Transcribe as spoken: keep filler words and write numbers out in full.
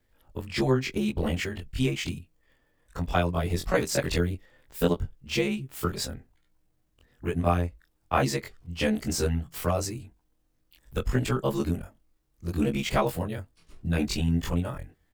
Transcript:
of George A. Blanchard, P H D, compiled by his private secretary, Philip J. Ferguson. Written by Isaac Jenkinson Frazee, the printer of Laguna, Laguna Beach, California, nineteen twenty-nine.